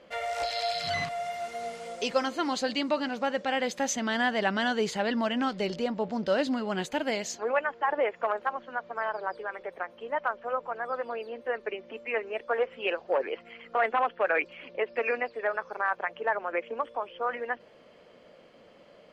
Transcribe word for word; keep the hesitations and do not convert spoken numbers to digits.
Y conocemos el tiempo que nos va a deparar esta semana de la mano de Isabel Moreno del tiempo punto es. Muy buenas tardes. Muy buenas tardes. Comenzamos una semana relativamente tranquila, tan solo con algo de movimiento en principio el miércoles y el jueves. Comenzamos por hoy. Este lunes será una jornada tranquila, como decimos, con sol y unas